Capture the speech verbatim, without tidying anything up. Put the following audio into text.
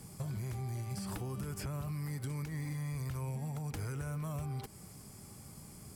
همین خودتم میدونی اینو دل من